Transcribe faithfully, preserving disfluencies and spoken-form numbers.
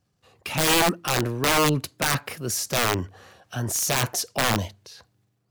came and rolled back the stone, and sat on it.